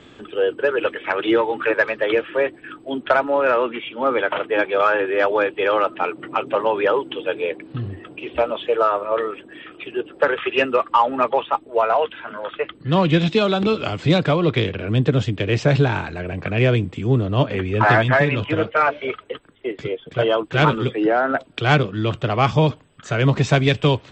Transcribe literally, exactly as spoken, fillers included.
dentro del breve. Lo que se abrió concretamente ayer fue un tramo de la dos diecinueve, la carretera que va desde Agua de Tirol hasta el, hasta el nuevo viaducto, o sea que mm. quizás no sé la mejor, si tú te estás refiriendo a una cosa o a la otra, no lo sé. No, yo te estoy hablando, al fin y al cabo lo que realmente nos interesa es la, la Gran Canaria veintiuno, ¿no? Evidentemente. Ah, la veintiuno está así, sí, sí, eso está ya ultimándose. Claro, ya la... claro, los trabajos, sabemos que se ha abierto